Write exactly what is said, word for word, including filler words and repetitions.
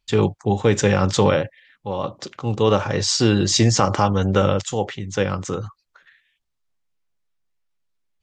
就不会这样做。诶，我更多的还是欣赏他们的作品这样子。